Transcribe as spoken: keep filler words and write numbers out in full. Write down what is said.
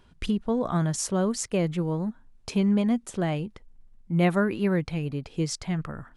People on a slow schedule, ten minutes late, never irritated his temper.